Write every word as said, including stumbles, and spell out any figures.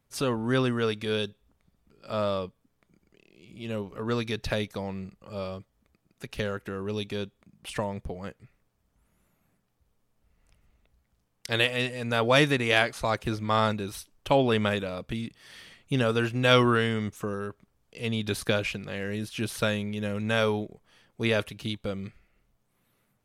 It's a really, really good, uh, you know, a really good take on uh, the character, a really good, strong point. And, and and the way that he acts like his mind is totally made up. He, you know, there's no room for any discussion there. He's just saying, you know, no, we have to keep him